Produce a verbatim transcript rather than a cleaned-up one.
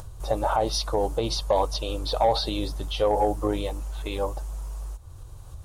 Washington High School baseball teams also use the Joe O'Brien Field.